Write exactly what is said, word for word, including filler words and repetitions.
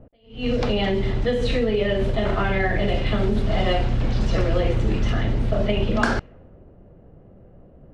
Thank you, and this truly is an honor, and it comes at a, just a really sweet time. So thank you all.